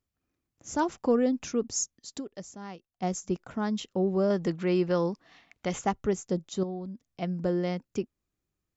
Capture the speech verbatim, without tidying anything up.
South Korean troops stood aside as they crunched over the gravel that separates the zone emblematic